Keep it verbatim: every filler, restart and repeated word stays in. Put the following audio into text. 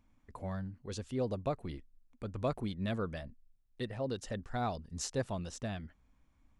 The corn was a field of buckwheat, but the buckwheat never bent. It held its head proud and stiff on the stem.